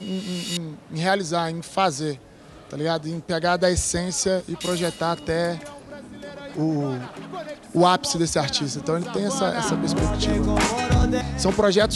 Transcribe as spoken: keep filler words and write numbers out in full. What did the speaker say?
em, em, em realizar, em fazer, tá ligado? Em pegar da essência e projetar até o, o ápice desse artista. Então ele tem essa, essa perspectiva. São projetos